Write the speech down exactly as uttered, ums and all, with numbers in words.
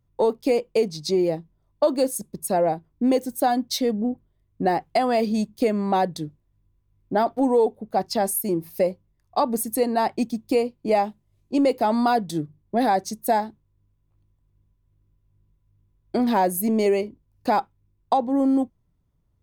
oke ejije ya, o gosipụtara mmetụta nchegbu na enweghị ike mmadụ na mkpụrụ okwu kachasị mfe. Ọ bụ site na ikike ya ime ka mmadụ weghachita nhazi mere ka ọ bụrụ nnukwu